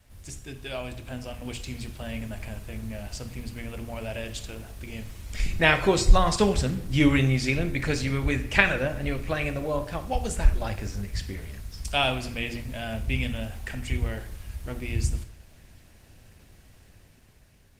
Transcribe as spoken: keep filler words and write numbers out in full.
just it, it always depends on which teams you're playing and that kind of thing. Uh, some teams bring a little more of that edge to the game. Now, of course, last autumn you were in New Zealand because you were with Canada and you were playing in the World Cup. What was that like as an experience? Uh, it was amazing. Uh, being in a country where rugby is the